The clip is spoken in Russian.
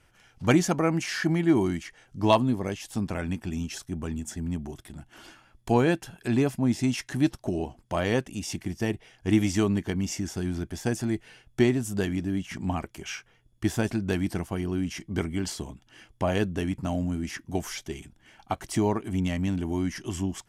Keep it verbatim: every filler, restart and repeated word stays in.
Борис Абрамович Шемелевич, главный врач Центральной клинической больницы имени Боткина. Поэт Лев Моисеевич Квитко, поэт и секретарь ревизионной комиссии Союза писателей Перец Давидович Маркиш, писатель Давид Рафаилович Бергельсон, поэт Давид Наумович Гофштейн, актер Вениамин Львович Зуск,